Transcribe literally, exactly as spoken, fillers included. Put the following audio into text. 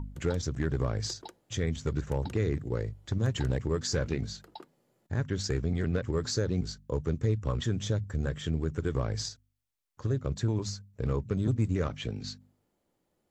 address of your device. Change the default gateway to match your network settings. After saving your network settings, open PayPunch and check connection with the device. Click on Tools, then open U B D Options.